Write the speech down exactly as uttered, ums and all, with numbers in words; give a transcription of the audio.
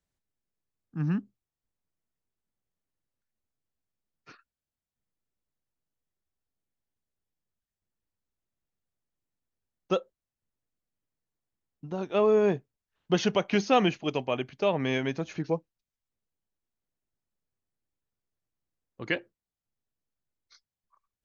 Mhm. Da- d'ac- Ah ouais, ouais. Bah, je sais pas que ça, mais je pourrais t'en parler plus tard. Mais, mais toi, tu fais quoi? Ok.